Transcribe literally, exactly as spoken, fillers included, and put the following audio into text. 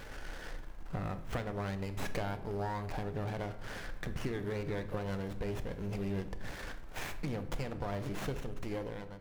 Uh, a friend of mine named Scott a long time ago had a computer graveyard going on in his basement, and he would, you know, cannibalize these systems together and then